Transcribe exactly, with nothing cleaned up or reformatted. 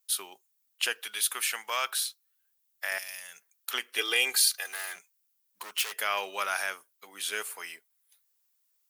So check the description box and click the links, and then go check out what I have reserved for you.